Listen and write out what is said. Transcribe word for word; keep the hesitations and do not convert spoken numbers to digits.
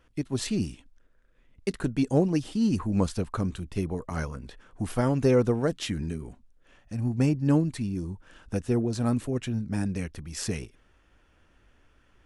It was he. It could be only he who must have come to Tabor Island, who found there the wretch you knew, and who made known to you that there was an unfortunate man there to be saved.